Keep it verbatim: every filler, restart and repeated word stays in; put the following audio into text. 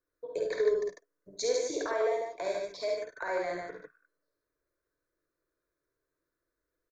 include Jessie Island and Kent Island.